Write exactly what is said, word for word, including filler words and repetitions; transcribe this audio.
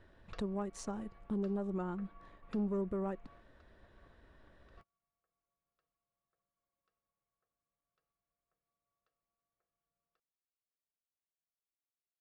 to Whiteside and another man, whom Wilbur Wright